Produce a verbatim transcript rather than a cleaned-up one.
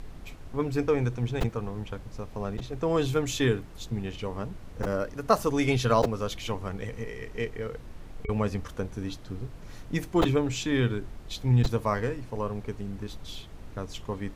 Vamos então, ainda estamos na intro, não vamos já começar a falar isto. Então hoje vamos ser testemunhas de Jovan, uh, da Taça de Liga em geral, mas acho que Jovan é, é, é, é, é o mais importante disto tudo. E depois vamos ser testemunhas da vaga e falar um bocadinho destes casos de Covid